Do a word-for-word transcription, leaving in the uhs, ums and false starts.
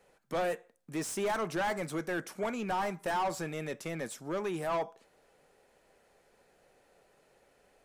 But the Seattle Dragons, with their twenty-nine thousand in attendance, really helped